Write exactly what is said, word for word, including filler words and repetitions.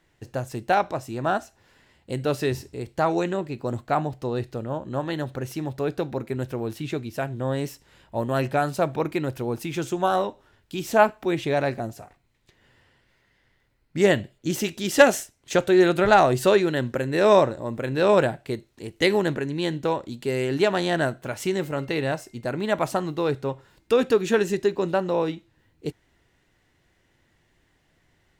estas etapas y demás. Entonces está bueno que conozcamos todo esto, ¿no? No menospreciemos todo esto porque nuestro bolsillo quizás no es o no alcanza, porque nuestro bolsillo sumado quizás puede llegar a alcanzar. Bien, y si quizás yo estoy del otro lado y soy un emprendedor o emprendedora que tengo un emprendimiento y que el día de mañana trasciende fronteras y termina pasando todo esto, todo esto que yo les estoy contando hoy